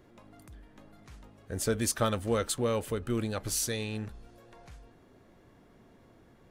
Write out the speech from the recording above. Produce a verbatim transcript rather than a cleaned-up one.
And so this kind of works well for building up a scene.